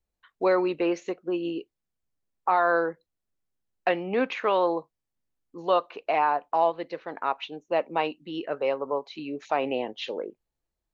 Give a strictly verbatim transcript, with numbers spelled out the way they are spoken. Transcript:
where we basically are a neutral look at all the different options that might be available to you financially.